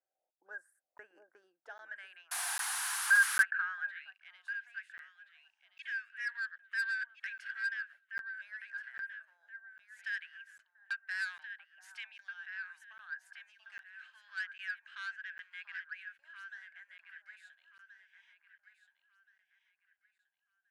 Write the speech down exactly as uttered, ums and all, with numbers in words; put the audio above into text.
was the the dominating of psychology and education. You know, there were there were a ton of there were very unethical studies about stimuli and response. And you got the whole idea of positive and negative reinforcement and then conditioning.